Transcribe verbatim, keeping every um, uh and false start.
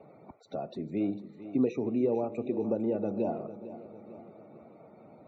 Star T V imeshuhudia watu wakigombania dagaa.